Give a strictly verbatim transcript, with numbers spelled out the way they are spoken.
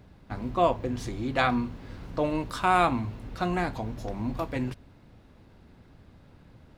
หนังก็เป็นสีดำตรงข้ามข้างหน้าของผมก็เป็น